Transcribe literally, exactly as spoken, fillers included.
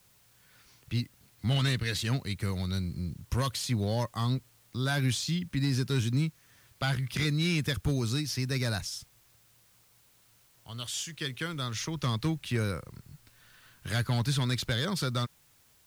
Puis mon impression est qu'on a une proxy war entre la Russie et les États-Unis par Ukrainiens interposés. C'est dégueulasse. On a reçu quelqu'un dans le show tantôt qui a raconté son expérience dans